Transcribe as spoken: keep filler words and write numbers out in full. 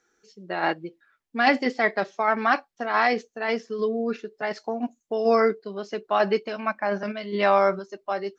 cidade, mas de certa forma atrás, traz luxo, traz conforto, você pode ter uma casa melhor, você pode